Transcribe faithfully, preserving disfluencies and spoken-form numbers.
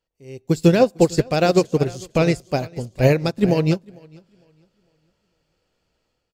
Eh, cuestionados por separado sobre sus planes para contraer matrimonio,